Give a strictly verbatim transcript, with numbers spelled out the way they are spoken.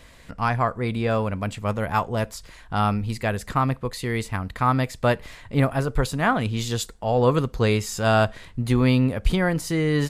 iHeartRadio and a bunch of other outlets. Um, he's got his comic book series, Hound Comics, but you know, as a personality, he's just all over the place, uh, doing appearances,